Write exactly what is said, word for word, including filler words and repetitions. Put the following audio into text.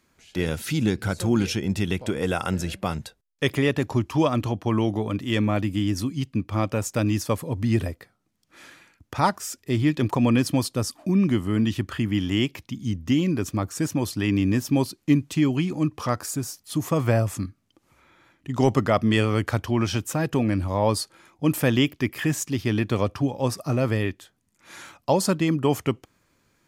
der viele katholische Intellektuelle an sich band, erklärt der Kulturanthropologe und ehemalige Jesuitenpater Stanisław Obirek. Parks erhielt im Kommunismus das ungewöhnliche Privileg, die Ideen des Marxismus-Leninismus in Theorie und Praxis zu verwerfen. Die Gruppe gab mehrere katholische Zeitungen heraus und verlegte christliche Literatur aus aller Welt. Außerdem durfte